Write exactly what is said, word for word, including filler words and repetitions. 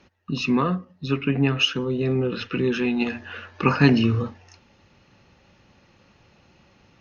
Зима, затруднявшая военные распоряжения, проходила.